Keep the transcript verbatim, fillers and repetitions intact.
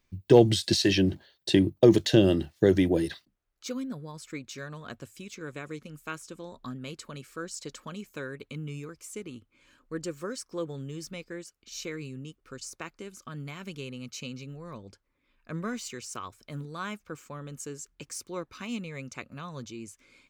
Dobbs' decision to overturn Roe v. Wade. Join the Wall Street Journal at the Future of Everything Festival on May twenty-first to twenty-third in New York City, where diverse global newsmakers share unique perspectives on navigating a changing world. Immerse yourself in live performances, explore pioneering technologies,